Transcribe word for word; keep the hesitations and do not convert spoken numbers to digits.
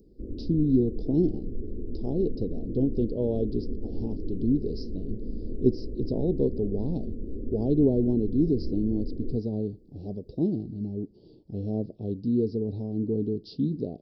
to your plan. Tie it to that. Don't think, oh, I just, I have to do this thing. It's it's all about the why. Why do I want to do this thing? Well, it's because I, I have a plan, and I I have ideas about how I'm going to achieve that